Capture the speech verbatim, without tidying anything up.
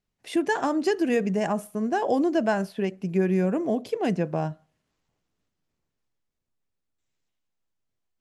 Şurada amca duruyor bir de aslında. Onu da ben sürekli görüyorum. O kim acaba?